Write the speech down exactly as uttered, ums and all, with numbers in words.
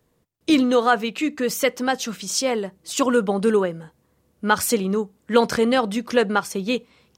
Il n'aura vécu que sept matchs officiels sur le banc de l'O M. Marcelino, l'entraîneur du club marseillais,